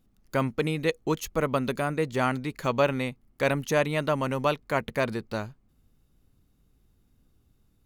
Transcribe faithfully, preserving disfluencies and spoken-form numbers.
Company ਦੇ ਉੱਚ ਪ੍ਰਬੰਧਕਾਂ ਦੇ ਜਾਣ ਦੀ ਖ਼ਬਰ ਨੇ ਕਰਮਚਾਰੀਆਂ ਦਾ ਮਨੋਬਲ ਘੱਟ ਕਰ ਦਿੱਤਾ।